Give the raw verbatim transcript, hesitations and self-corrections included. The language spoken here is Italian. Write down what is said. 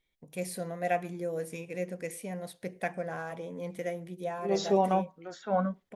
che sono meravigliosi, credo che siano spettacolari, niente da Lo invidiare ad altri sono, lo sono.